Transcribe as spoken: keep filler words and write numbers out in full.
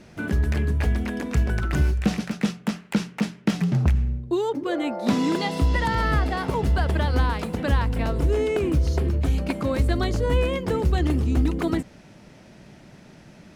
Upa, neguinho, na estrada, upa, pra lá e pra cá, vixe, que coisa mais linda, upa, neguinho, como